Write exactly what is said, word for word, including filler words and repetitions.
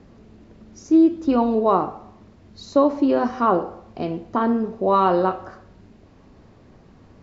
See Tiong Wah, Sophia Hull and Tan Hwa Luck